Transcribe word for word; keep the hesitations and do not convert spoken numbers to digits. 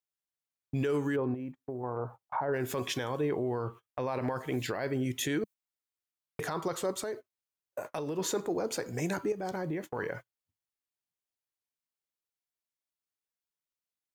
no real need for higher end functionality or a lot of marketing driving you to a complex website, a little simple website may not be a bad idea for you.